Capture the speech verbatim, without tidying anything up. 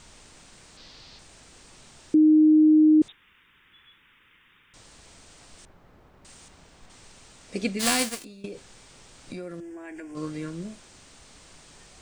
Peki Dilay da iyi yorumlarda bulunuyor mu?